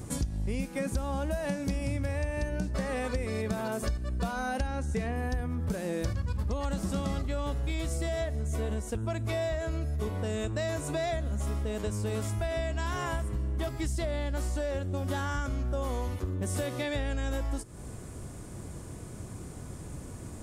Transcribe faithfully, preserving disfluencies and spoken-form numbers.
y que solo en mi mente vivas para siempre. Corazón, yo quisiera ser ese por quien tú te desvelas y te desesperas. Yo quisiera ser tu llanto, ese que viene de tus